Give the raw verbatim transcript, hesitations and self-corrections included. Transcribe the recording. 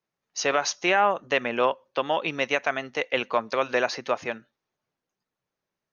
Sebastião de Mello tomó inmediatamente el control de la situación.